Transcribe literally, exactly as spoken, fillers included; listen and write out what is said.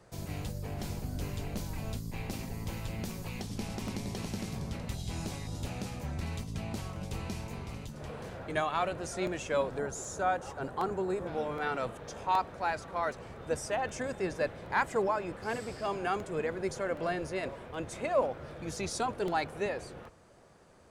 You know, out at the SEMA show, there's such an unbelievable amount of top-class cars. The sad truth is that after a while, you kind of become numb to it. Everything sort of blends in until you see something like this.